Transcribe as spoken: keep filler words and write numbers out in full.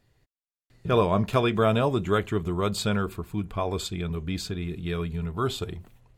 Hello, I'm Kelly Brownell, the director of the Rudd Center for Food Policy and Obesity at Yale University.